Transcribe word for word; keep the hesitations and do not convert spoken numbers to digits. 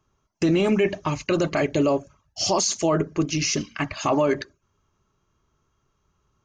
They named it after the title of Horsford position at Harvard.